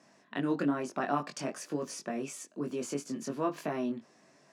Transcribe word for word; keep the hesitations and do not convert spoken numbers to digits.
and organised by Architects for the Space with the assistance of Rob Fain.